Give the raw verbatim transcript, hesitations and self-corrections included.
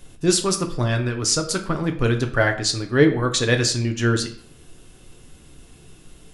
This was the plan that was subsequently put into practice in the Great Works at Edison, New Jersey.